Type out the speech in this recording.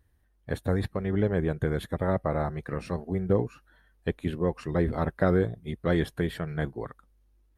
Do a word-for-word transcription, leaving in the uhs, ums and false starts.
Está disponible mediante descarga para Microsoft Windows, Xbox Live Arcade y PlayStation Network.